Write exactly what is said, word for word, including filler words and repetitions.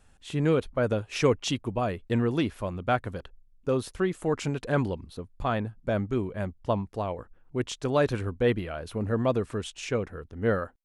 She knew it by the Shochikubai in relief on the back of it, those three fortunate emblems of pine, bamboo, and plum flower, which delighted her baby eyes when her mother first showed her the mirror.